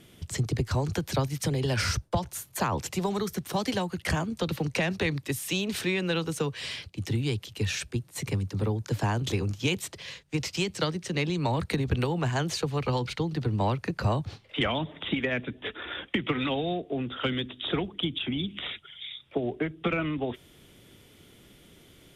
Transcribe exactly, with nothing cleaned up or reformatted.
Das sind die bekannten traditionellen Spatzzelte, die, die man aus den Pfadilager kennt oder vom Campen im Tessin früher oder so. Die dreieckigen Spitzigen mit dem roten Fähnchen. Und jetzt wird die traditionelle Marke übernommen. Wir haben es schon vor einer halben Stunde über Marken gehabt. Ja, sie werden übernommen und kommen zurück in die Schweiz von jemandem, der